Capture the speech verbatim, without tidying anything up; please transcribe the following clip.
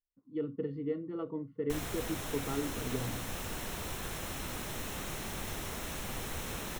i el president de la Conferència Episcopal Italiana.